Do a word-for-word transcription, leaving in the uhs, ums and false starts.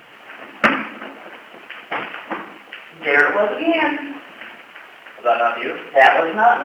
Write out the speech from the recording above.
There it was again. Was that not you? That was not